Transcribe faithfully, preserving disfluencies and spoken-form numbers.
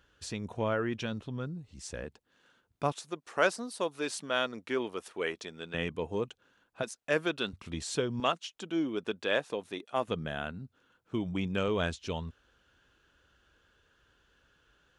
this inquiry, gentlemen," he said, "but the presence of this man Gilverthwaite in the neighbourhood has evidently so much to do with the death of the other man, whom we know as John